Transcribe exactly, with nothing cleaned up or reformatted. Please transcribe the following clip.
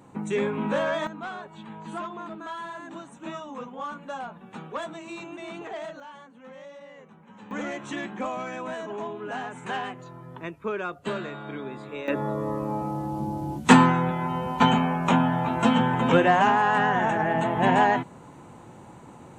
Didn't very much, so my mind was filled with wonder when the evening headlines read, Richard Cory went home last night and put a bullet through his head. But I